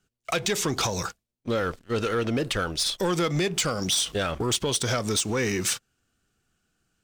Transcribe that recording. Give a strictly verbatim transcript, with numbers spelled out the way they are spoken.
a different color. Or, or, the, or the midterms. Or the midterms. Yeah. We're supposed to have this wave.